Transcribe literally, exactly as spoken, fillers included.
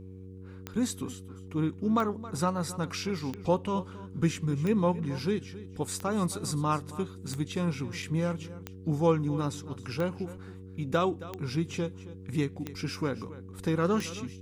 Chrystus, który umarł za nas na krzyżu po to, byśmy my mogli żyć, powstając z martwych, zwyciężył śmierć, uwolnił nas od grzechów i dał życie wieku przyszłego. W tej radości